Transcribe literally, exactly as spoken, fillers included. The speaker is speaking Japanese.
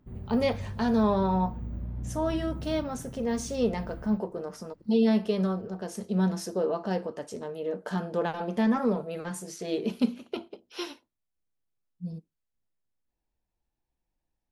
あ、ね、あのーそういう系も好きだし、なんか韓国のその恋愛系の、なんかす今のすごい若い子たちが見るカンドラみたいなのも見ますし。うん、